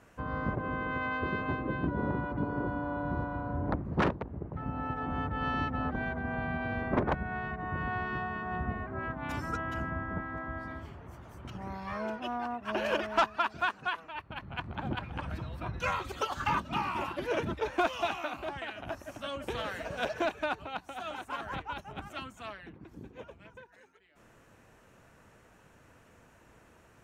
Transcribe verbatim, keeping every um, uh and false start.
So sorry. I'm so sorry. I'm so sorry.